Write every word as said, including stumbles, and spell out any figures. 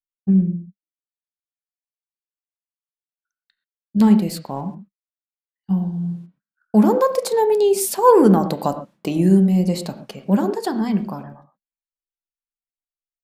うん。ないですか？あーオランダってちなみにサウナとかって有名でしたっけ？オランダじゃないのか、あれは。